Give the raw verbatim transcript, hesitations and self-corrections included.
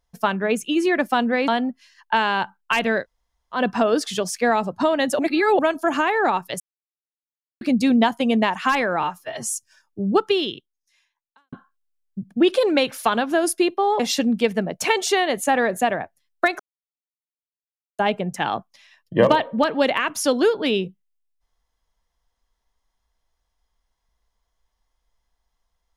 fundraise, easier to fundraise on uh, either unopposed, because you'll scare off opponents, or you'll run for higher office. You can do nothing in that higher office. Whoopee. We can make fun of those people. I shouldn't give them attention, et cetera, et cetera. Frankly, I can tell. Yep. But what would absolutely